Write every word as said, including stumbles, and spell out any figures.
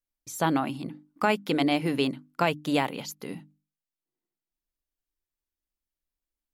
sanoihin. Kaikki menee hyvin, kaikki järjestyy.